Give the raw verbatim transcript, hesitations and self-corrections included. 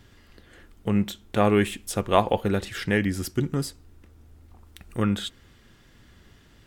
Und dadurch zerbrach auch relativ schnell dieses Bündnis. Und